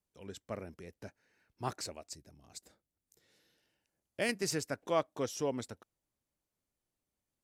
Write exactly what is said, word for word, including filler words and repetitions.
olisi parempi, että maksavat siitä maasta. Entisestä Kaakkois-Suomesta